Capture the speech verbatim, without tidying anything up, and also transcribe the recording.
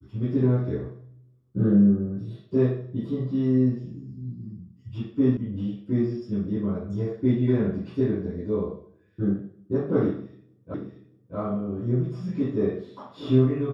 決めてるわけよ。うん。で、いちにちじゅうページ、にじゅうページずつ読んで、今にひゃくページぐらいまで来てるんだけど、うん。やっぱり、あの、読み続けて、しおりの